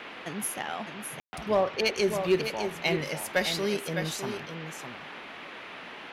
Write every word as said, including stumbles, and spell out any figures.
And so, and so. Well, it is well, beautiful, it is beautiful, and especially, and especially in the summer. In the summer.